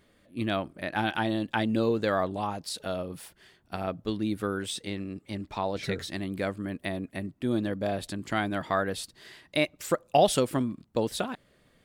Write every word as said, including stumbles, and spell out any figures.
You know, I I, I know there are lots of uh, believers in, in politics sure. and in government and, and doing their best and trying their hardest, and for, also from both sides.